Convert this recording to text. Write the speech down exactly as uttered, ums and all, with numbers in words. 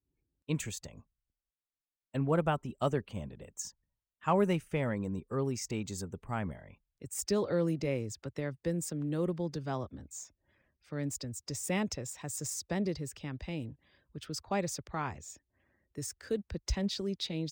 Interesting. And what about the other candidates? How are they faring in the early stages of the primary? It's still early days, but there have been some notable developments. For instance, DeSantis has suspended his campaign, which was quite a surprise. This could potentially change